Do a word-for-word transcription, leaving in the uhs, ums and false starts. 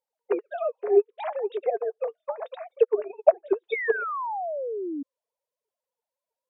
Gathered together from fantastically